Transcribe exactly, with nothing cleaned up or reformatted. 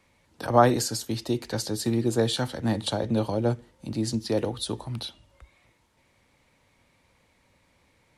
Dabei ist es wichtig, dass der Zivilgesellschaft eine entscheidende Rolle in diesem Dialog zukommt.